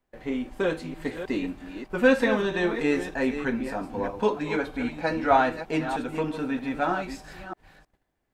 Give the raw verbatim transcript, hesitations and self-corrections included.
P thirty fifteen. The first thing I'm going to do is a print sample. I've put the U S B pen drive into the front of the device.